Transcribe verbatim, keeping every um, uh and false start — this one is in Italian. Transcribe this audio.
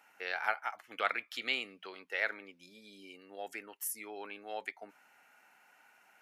eh, a, appunto arricchimento in termini di nuove nozioni, nuove competenze